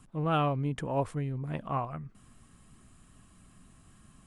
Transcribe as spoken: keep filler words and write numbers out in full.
Allow me to offer you my arm.